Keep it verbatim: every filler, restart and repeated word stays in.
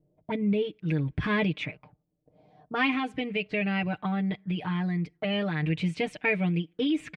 A neat little party trick. My husband Victor and I were on the island Erland, which is just over on the east